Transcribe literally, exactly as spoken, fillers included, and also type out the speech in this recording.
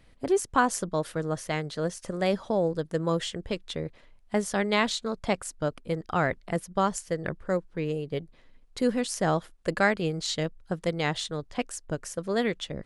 It is possible for Los Angeles to lay hold of the motion picture as our national textbook in art as Boston appropriated to herself the guardianship of the national textbooks of literature.